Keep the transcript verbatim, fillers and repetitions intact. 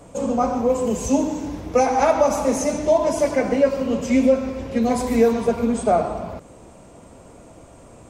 do Mato Grosso do Sul para abastecer toda essa cadeia produtiva que nós criamos aqui no estado.